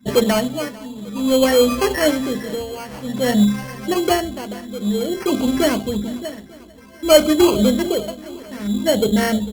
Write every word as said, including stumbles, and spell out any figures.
Tiếng nói Hoa Kỳ vê o a phát thanh từ thủ đô Washington, Long Đan và Ban Việt ngữ xin kính chào quý khán giả. Mời quý vị đến với buổi phát thanh sáng về Việt Nam.